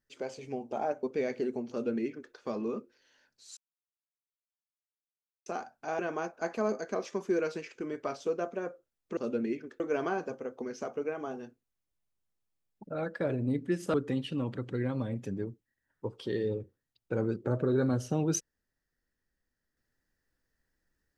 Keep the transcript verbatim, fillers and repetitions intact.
as peças montadas, vou pegar aquele computador mesmo que tu falou. Programar, aquela, aquelas configurações que tu me passou, dá pra computador mesmo programar? Dá pra começar a programar, né? Ah, cara, nem precisa potente não para programar, entendeu? Porque para programação você